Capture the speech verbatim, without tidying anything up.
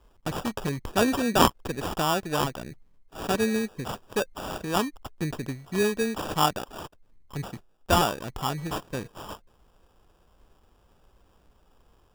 a cuckoo thundering back to the star dragon. Suddenly his foot slumped into the yielding sawdust, and he fell upon his face.